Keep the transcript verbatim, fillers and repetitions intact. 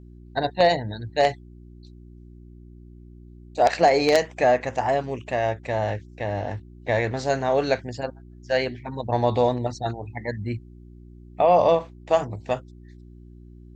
انا فاهم انا فاهم كأخلاقيات ك... كتعامل ك... ك... ك... ك مثلا هقول لك مثال زي محمد رمضان مثلا والحاجات دي. اه اه فاهمك فاهم.